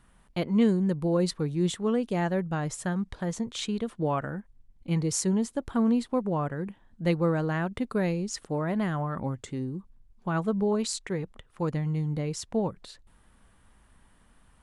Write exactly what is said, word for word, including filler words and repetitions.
At noon the boys were usually gathered by some pleasant sheet of water, and as soon as the ponies were watered, they were allowed to graze for an hour or two, while the boys stripped for their noonday sports.